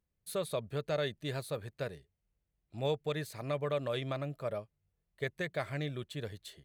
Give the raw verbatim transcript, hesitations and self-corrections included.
ମଣିଷ ସଭ୍ୟତାର ଇତିହାସ ଭିତରେ, ମୋ ପରି ସାନବଡ଼ ନଈମାନଙ୍କର, କେତେ କାହାଣୀ ଲୁଚି ରହିଛି ।